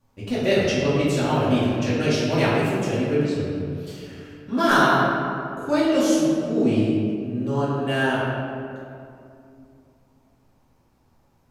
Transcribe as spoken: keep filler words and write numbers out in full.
Il che è vero, ci condizionano la vita, cioè noi ci poniamo in funzione di quei bisogni. Ma quello su cui non,